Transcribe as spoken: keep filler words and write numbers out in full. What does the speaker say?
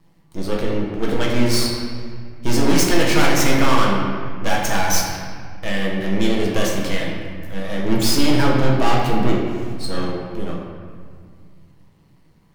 He's looking, looking like he's he's at least going to try to take on that task and, and meet it as best he can. And, and we've seen how good Bob can be. So, you know,